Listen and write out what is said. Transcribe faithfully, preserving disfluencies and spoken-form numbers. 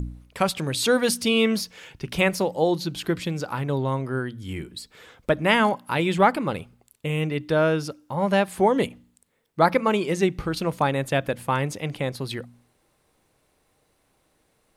customer service teams to cancel old subscriptions I no longer use. But now I use Rocket Money, and it does all that for me. Rocket Money is a personal finance app that finds and cancels your